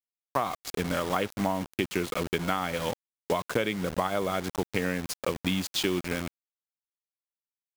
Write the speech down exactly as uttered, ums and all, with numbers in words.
props in their lifelong pictures of denial while cutting the biological parents of these children